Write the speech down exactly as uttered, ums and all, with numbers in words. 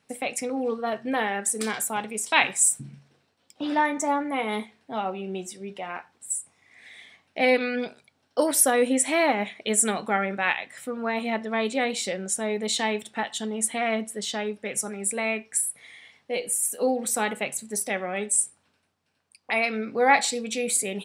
affecting all of the nerves in that side of his face. Are you lying down there? Oh, you misery gats. Um, also, his hair is not growing back from where he had the radiation. So the shaved patch on his head, the shaved bits on his legs, it's all side effects of the steroids. Um, we're actually reducing